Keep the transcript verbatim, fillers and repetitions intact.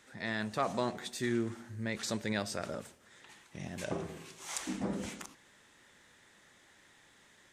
and top bunk to make something else out of. And uh,